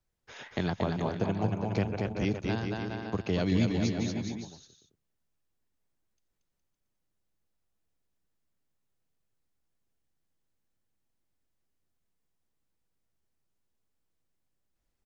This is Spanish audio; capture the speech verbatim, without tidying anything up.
en la cual no tenemos que repetir nada, porque ya vivimos.